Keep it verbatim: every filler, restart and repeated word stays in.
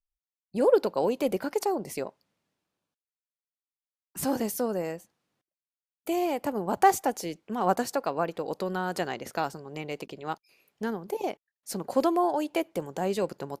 夜とか置いて出かけちゃうんですよ。そうです、そうです。で、多分私たち、まあ私とか割と大人じゃないですか、その年齢的には。なので、その子供を置いてっても大丈夫と思っ